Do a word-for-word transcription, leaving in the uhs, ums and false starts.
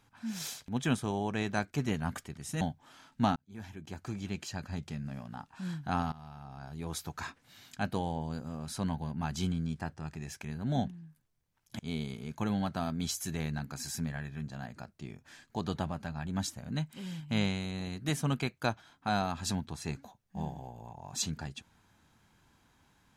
うん、もちろんそれだけでなくてですね、まあ、いわゆる逆ギレ記者会見のような、うん、あ様子とか、あとその後、まあ、辞任に至ったわけですけれども、うんえー、これもまた密室でなんか進められるんじゃないかっていうこうドタバタがありましたよね、うんえー、でその結果橋本聖子、うん、新会長